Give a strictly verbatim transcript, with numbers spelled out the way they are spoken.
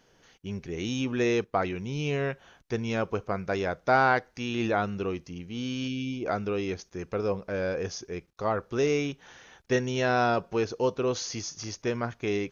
increíble, Pioneer, tenía pues pantalla táctil, Android T V, Android, este, perdón, eh, es eh, CarPlay, tenía pues otros sis- sistemas que,